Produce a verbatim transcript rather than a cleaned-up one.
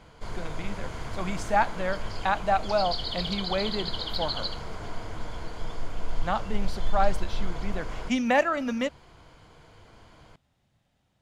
going to be there. So he sat there at that well and he waited for her, not being surprised that she would be there. He met her in the midst